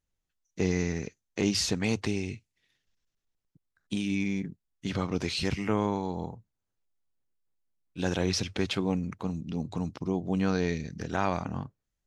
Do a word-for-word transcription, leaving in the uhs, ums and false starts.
Eh, Ace se mete y, y para protegerlo le atraviesa el pecho con, con, un con un puro puño de, de lava, ¿no?